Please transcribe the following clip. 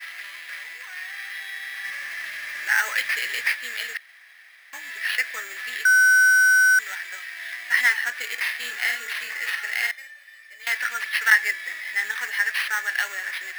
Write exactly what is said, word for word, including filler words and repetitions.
او اتش ال اتش تي ام ال بالسيكوال والبي لوحدها، فاحنا هنحط ال اتش تي ام ال والسي اس اس في الاخر ان هي تخلص بسرعه جدا. احنا هناخد الحاجات الصعبه الاول علشان